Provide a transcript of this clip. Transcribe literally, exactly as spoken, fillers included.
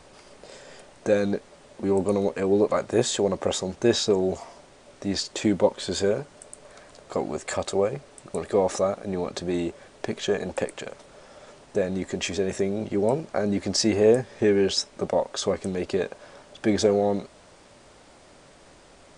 then we are going to, it will look like this. You want to press on this little, these two boxes here, got with cutaway. You want to go off that, and you want it to be picture in picture. Then you can choose anything you want, and you can see here, here is the box, so I can make it as big as I want,